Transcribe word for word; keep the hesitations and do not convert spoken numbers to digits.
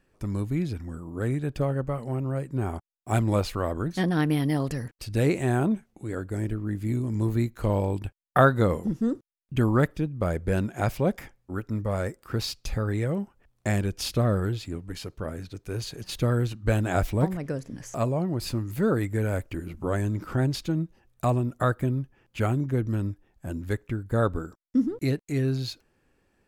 the movies, and we're ready to talk about one right now. I'm Les Roberts. And I'm Ann Elder. Today, Ann, we are going to review a movie called Argo, mm-hmm. directed by Ben Affleck, written by Chris Terrio, and it stars, you'll be surprised at this, it stars Ben Affleck. Oh my goodness. Along with some very good actors, Bryan Cranston, Alan Arkin, John Goodman, and Victor Garber. Mm-hmm. It is